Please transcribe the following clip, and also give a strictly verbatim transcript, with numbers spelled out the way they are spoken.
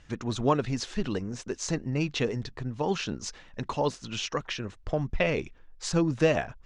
It was one of his fiddlings that sent nature into convulsions and caused the destruction of Pompeii. So there.